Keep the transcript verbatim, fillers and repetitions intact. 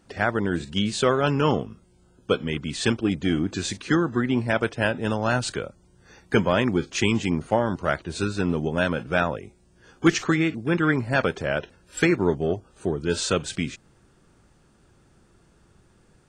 Taverner's geese are unknown, but may be simply due to secure breeding habitat in Alaska, combined with changing farm practices in the Willamette Valley, which create wintering habitat favorable for this subspecies.